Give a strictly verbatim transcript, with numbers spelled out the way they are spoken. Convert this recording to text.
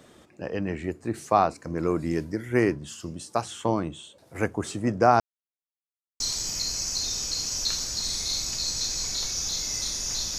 né? Energia trifásica, melodia de redes, subestações, recursividade.